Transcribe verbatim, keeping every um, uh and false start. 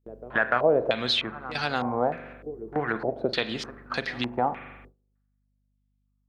La parole est à Monsieur Pierre-Alain Mouet pour le groupe socialiste républicain.